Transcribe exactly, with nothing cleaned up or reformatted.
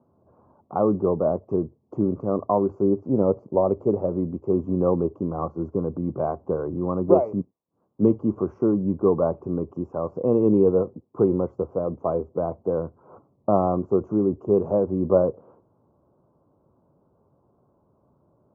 I would go back to Toontown. Obviously, it's, you know, it's a lot of kid heavy because you know Mickey Mouse is going to be back there. You want to go right. see Mickey for sure, you go back to Mickey's house and any of the, pretty much the Fab Five back there. Um, so it's really kid heavy, but